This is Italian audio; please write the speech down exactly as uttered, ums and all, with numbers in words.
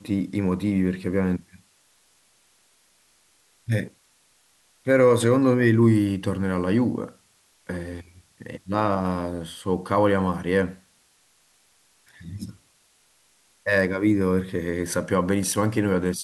tutti i motivi, perché ovviamente... Eh, però secondo me lui tornerà alla Juve. Eh, e là so cavoli amari, eh. Eh, capito? Perché sappiamo benissimo anche noi adesso.